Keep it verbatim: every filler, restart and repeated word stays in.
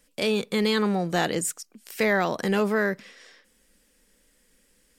a, an animal that is feral and over